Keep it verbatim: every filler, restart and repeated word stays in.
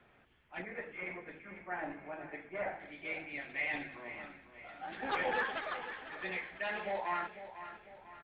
I knew that Jay was a true friend when, as a gift, he gave me a man groomer. It's an extendable arm.